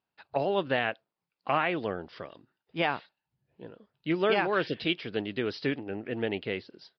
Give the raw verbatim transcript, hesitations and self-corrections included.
all of that I learn from. Yeah. You know, you learn yeah. more as a teacher than you do a student in, in many cases.